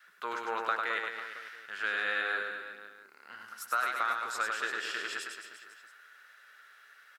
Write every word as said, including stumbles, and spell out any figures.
to už bolo také, že starý pánko sa ešte, ešte, ešte